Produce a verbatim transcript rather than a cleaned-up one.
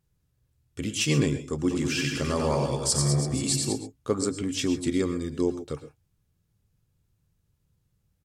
Причиной, побудившей Коновалова к самоубийству, как заключил тюремный доктор,